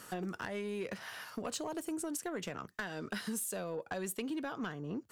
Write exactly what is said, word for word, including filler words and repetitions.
Um, I watch a lot of things on Discovery Channel. Um, so I was thinking about mining